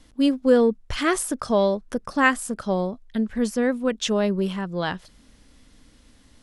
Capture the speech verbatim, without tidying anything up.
We will pacicle the classical and preserve what joy we have left.